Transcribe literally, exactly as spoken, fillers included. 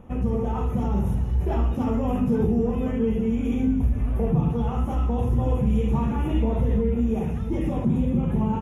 To doctors, doctor run to home every day. Upper class, a bus, no people, and the bus every day. Get up people.